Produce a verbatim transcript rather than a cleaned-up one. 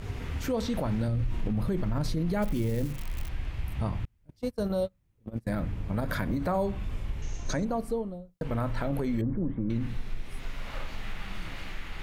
去肉吸管呢，我们会把它先压扁，好，接着呢，我们怎样把它砍一刀，砍一刀之后呢，再把它弹回圆柱形。